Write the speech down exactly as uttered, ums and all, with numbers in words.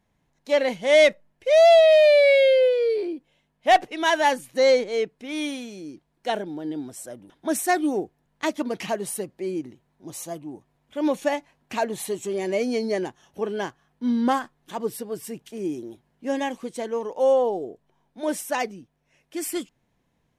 ke re happy happy Mother's Day happy ka re mone mosadi mosadi o a ke mo tlhalose pele mosadi o re mo fe tlhalosetso yana e nyenyana gore na mma ga botsebotse keng yona re khotsa le gore o mosadi ke se